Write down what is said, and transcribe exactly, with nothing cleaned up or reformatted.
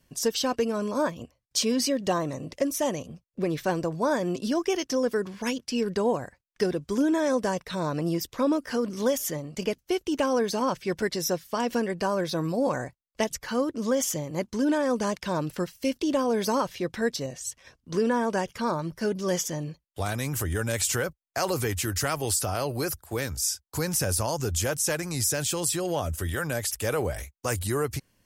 of shopping online. Choose your diamond and setting. When you find the one, you'll get it delivered right to your door. Go to Blue Nile dot com and use promo code LISTEN to get fifty dollars off your purchase of five hundred dollars or more. That's code LISTEN at Blue Nile dot com for fifty dollars off your purchase. Blue Nile dot com, code LISTEN. Planning for your next trip? Elevate your travel style with Quince. Quince has all the jet-setting essentials you'll want for your next getaway, like European...